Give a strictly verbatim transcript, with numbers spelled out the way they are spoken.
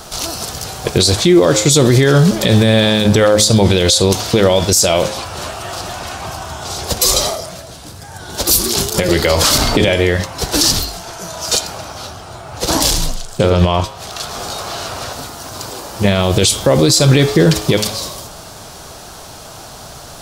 There's a few archers over here, and then there are some over there, so we'll clear all this out. There we go. Get out of here. Shove them off. Now, there's probably somebody up here. Yep.